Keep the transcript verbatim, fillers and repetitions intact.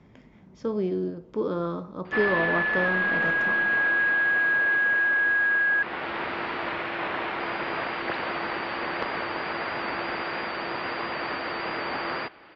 so we put a a pail of water at the top.